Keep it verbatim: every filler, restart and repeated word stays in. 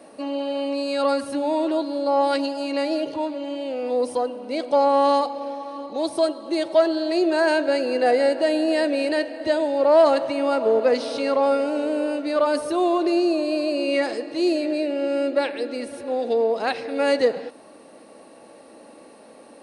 إني رسول الله إليكم مصدقا مصدقا لما بين يدي من التوراة ومبشرا برسول يأتي من بعد اسمه أحمد